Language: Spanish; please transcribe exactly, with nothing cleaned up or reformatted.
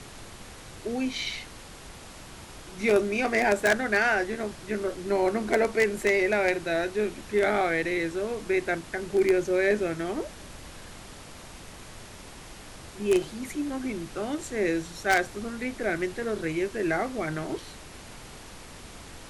Uy, Dios mío, me dejaste anonada. Yo no, yo no, no, nunca lo pensé, la verdad. Yo que iba a ver eso. Ve tan, tan curioso eso, ¿no? Viejísimos entonces. O sea, estos son literalmente los reyes del agua, ¿no?